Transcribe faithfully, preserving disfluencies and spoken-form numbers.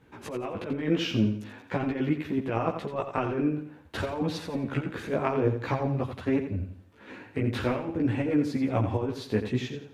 Vor lauter Menschen kann der Liquidator allen Traums vom Glück für alle kaum noch treten. In Trauben hängen sie am Holz der Tische.